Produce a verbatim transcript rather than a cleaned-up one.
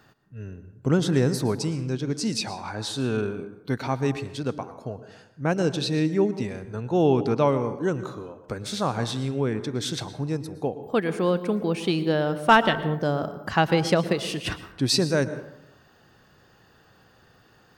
嗯，不论是连锁经营的这个技巧，还是对咖啡品质的把控 ，Manner 的这些优点能够得到认可，本质上还是因为这个市场空间足够，或者说中国是一个发展中的咖啡消费市场。就现在。